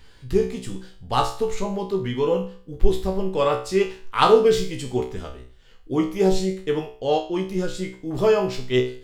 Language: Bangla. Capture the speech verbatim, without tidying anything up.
ঢের কিছু বাস্তবসম্মত বিবরণ উপস্থাপন করার চেয়ে আরও বেশি কিছু করতে হবে। ঐতিহাসিক এবং অ ঐতিহাসিক উভয় অংশকে